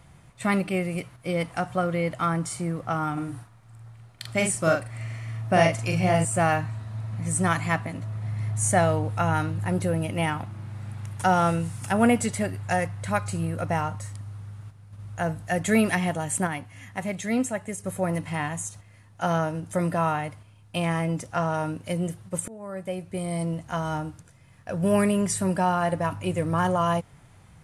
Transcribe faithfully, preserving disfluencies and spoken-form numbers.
trying to get it, it uploaded onto um, Facebook, but it has uh, has not happened. So um, I'm doing it now. Um, I wanted to t uh, talk to you about a, a dream I had last night. I've had dreams like this before in the past um, from God, and um, and before they've been um, warnings from God about either my life